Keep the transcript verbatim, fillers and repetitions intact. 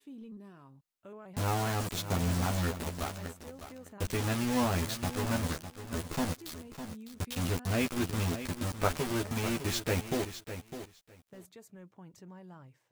Feeling now. Oh, I now I understand the manner of your back, but in any wise not remember the promise that you have made with me to battle with me this day forth. There's just no point to my life.